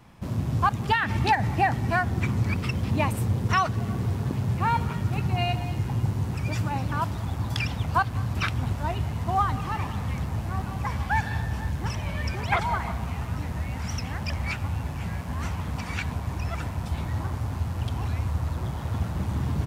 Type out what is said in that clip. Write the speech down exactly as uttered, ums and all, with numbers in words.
Up, yeah, here, here, here. Yes, out. Hop, big, big. This way, hop. Hop, right? Go on, cut it. Go on.